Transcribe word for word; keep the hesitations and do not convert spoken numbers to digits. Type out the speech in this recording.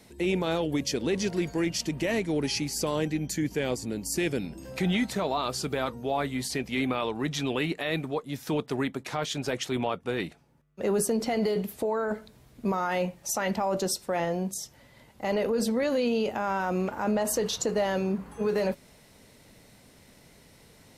email which allegedly breached a gag order she signed in two thousand seven. Can you tell us about why you sent the email originally and what you thought the repercussions actually might be? It was intended for my Scientologist friends, and it was really um, a message to them within a